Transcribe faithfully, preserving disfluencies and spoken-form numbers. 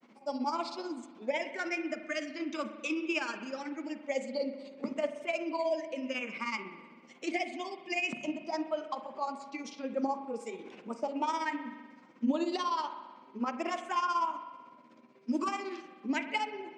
The marshals welcoming the President of India, the Honorable President, with the Sengol in their hand. It has no place in the temple of a constitutional democracy. Musalman, Mullah, Madrasa, Mughal, Mutton,